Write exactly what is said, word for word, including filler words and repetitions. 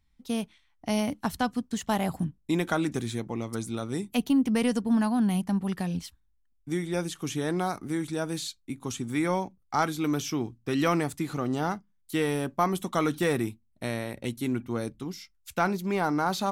και ε, αυτά που τους παρέχουν. Είναι καλύτερες οι απολαυές δηλαδή? Εκείνη την περίοδο που ήμουν εγώ, ναι, ήταν πολύ καλές. δύο χιλιάδες είκοσι ένα δύο χιλιάδες είκοσι δύο, Άρης Λεμεσού. Τελειώνει αυτή η χρονιά και πάμε στο καλοκαίρι ε, εκείνου του έτους. Φτάνεις μία ανάσα